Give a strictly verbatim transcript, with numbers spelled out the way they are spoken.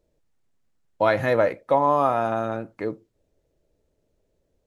Ôi hay vậy, có à, kiểu